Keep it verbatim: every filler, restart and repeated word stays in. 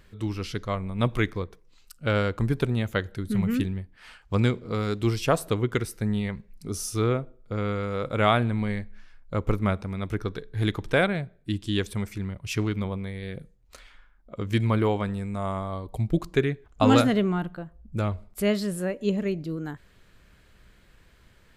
дуже шикарно. Наприклад, е, комп'ютерні ефекти у цьому mm-hmm. фільмі. Вони е, дуже часто використані з е, реальними е, предметами. Наприклад, гелікоптери, які є в цьому фільмі, очевидно, вони відмальовані на компуктері. Але... Можна ремарка? Да. Це ж з ігри Дюна.